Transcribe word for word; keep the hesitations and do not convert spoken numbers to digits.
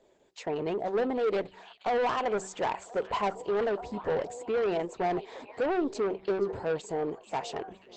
training eliminated a lot of the stress that pets and our people experience when going to an in-person session.